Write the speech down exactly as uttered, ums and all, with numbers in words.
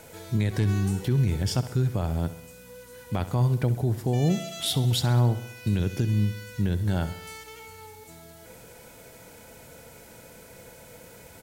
Nghe tin chú Nghĩa sắp cưới vợ, bà con trong khu phố xôn xao, nửa tin nửa ngờ.